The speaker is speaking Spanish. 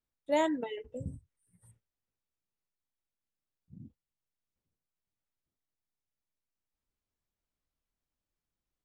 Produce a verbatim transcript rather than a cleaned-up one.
Realmente,